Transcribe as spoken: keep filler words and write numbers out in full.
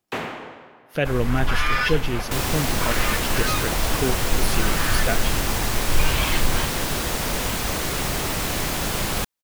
Federal magistrate judges appointed by each district court pursuant to statute.